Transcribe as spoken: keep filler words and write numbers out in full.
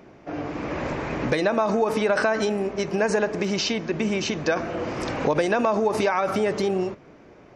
بينما هو في رخاء إذ نزلت به شد به شدة وبينما هو في عافية